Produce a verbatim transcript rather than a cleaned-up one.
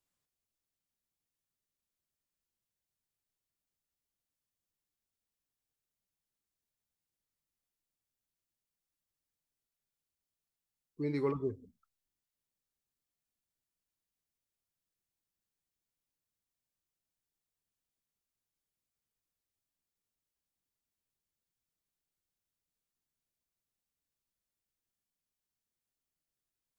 Quindi quello che...